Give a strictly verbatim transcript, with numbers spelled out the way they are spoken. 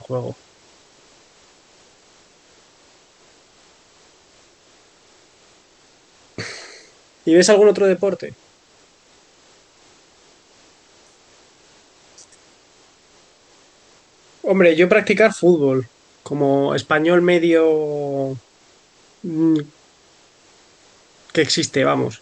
juego. ¿Y ves algún otro deporte? Hombre, yo practicar fútbol, como español medio mm, que existe, vamos.